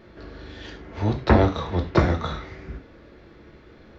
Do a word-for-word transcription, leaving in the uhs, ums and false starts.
вот так вот так